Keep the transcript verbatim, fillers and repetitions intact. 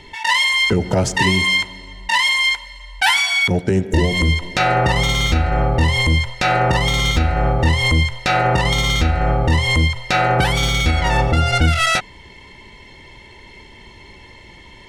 É o Castrinho, não tem como.